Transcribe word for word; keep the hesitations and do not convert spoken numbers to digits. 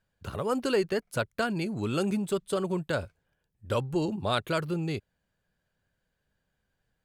ధనవంతులైతే చట్టాన్ని ఉల్లంఘించొచ్చనుకుంటా. డబ్బు మాట్లాడుతుంది!